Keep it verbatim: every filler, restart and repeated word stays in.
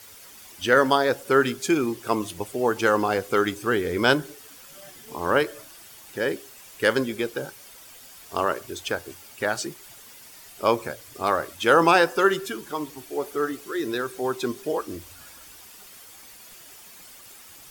Jeremiah thirty-two comes before Jeremiah thirty-three. Amen? All right. Okay. Kevin, you get that? All right. Just checking. Cassie? Okay. All right. Jeremiah thirty-two comes before thirty-three, and therefore it's important.